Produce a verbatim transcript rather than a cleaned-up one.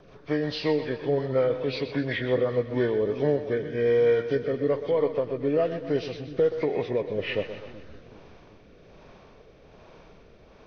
Penso che con questo qui mi ci vorranno due ore. Comunque, eh, temperatura a cuore ottantadue gradi, peso sul petto o sulla coscia.